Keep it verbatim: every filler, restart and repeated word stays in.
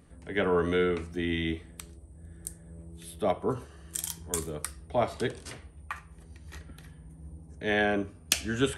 I got to remove the stopper or the plastic, and you're just